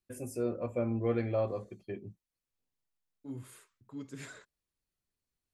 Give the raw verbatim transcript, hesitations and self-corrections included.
Letztens äh, auf einem Rolling Loud aufgetreten. Uff, gut.